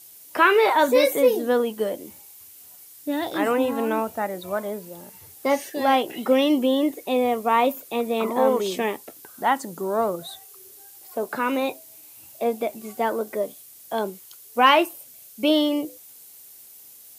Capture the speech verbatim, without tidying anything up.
Comment of Sissy. This is really good. That is I don't hard. even know what that is. What is that? That's like green beans and then rice and then um, shrimp. That's gross. So comment if that does that look good? Um, rice, beans,